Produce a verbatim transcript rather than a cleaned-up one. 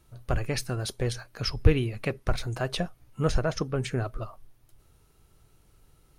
per aquesta despesa que superi aquest percentatge no serà subvencionable.